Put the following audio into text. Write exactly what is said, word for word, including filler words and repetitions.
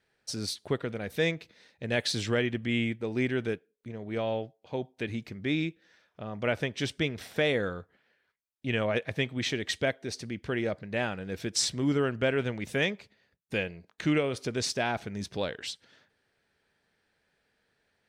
is quicker than I think, and X is ready to be the leader that, you know, we all hope that he can be. Um, but I think just being fair, you know, I, I think we should expect this to be pretty up and down. And if it's smoother and better than we think, then kudos to this staff and these players.